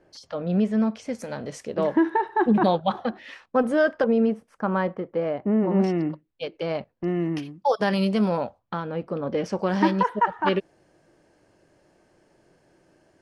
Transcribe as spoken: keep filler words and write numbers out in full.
ちょっとミミズの季節なんですけど、今はもうずっとミミズ捕まえてて、うんもう虫とかうん見えて、うん結構誰にでもあの行くので、そこら辺に座ってる